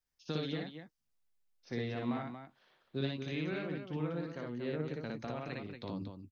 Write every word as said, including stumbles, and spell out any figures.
historia se llama La increíble aventura del caballero que cantaba reggaetón.